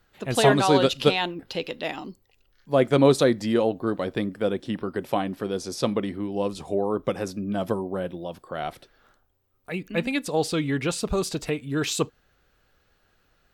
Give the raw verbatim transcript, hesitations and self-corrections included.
The and player knowledge the, the, can take it down. Like, the most ideal group I think that a keeper could find for this is somebody who loves horror but has never read Lovecraft. I, I think it's also, you're just supposed to take, you're supposed